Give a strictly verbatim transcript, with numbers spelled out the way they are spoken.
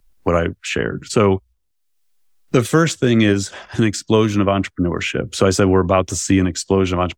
what I shared. So the first thing is an explosion of entrepreneurship. So I said, we're about to see an explosion of entrepreneurship.